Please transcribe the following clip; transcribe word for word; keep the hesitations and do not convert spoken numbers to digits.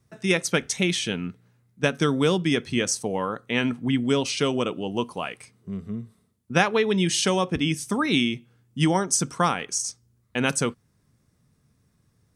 the expectation that there will be a P S four and we will show what it will look like. Mm-hmm. That way, when you show up at E three, you aren't surprised. And that's okay.